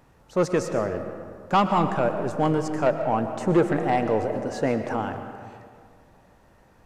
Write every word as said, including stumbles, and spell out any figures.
So let's get started. Compound cut is one that's cut on two different angles at the same time.